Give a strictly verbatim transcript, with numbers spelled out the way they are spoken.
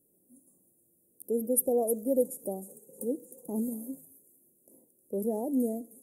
To jsi dostala od dědečka, víš? Ano. Pořádně.